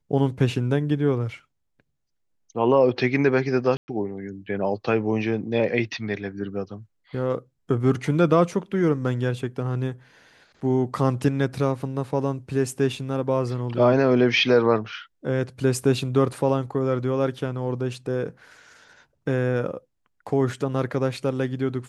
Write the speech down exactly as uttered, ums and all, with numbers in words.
Onun peşinden gidiyorlar. Valla ötekinde belki de daha çok oyun oynuyordur. Yani altı ay boyunca ne eğitim verilebilir bir adam. Ya öbürkünde daha çok duyuyorum ben gerçekten, hani bu kantinin etrafında falan PlayStation'lar bazen oluyor. Aynen öyle bir şeyler varmış. Evet, PlayStation dört falan koyuyorlar, diyorlar ki hani orada işte eee koğuştan arkadaşlarla gidiyorduk